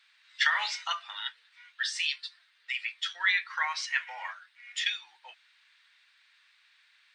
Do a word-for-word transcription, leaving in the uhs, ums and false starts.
Charles Upham received the Victoria Cross and Bar, two